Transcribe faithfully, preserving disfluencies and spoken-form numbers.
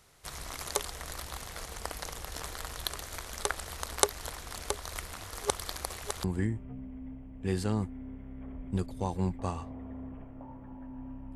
Vu, les uns ne croiront pas.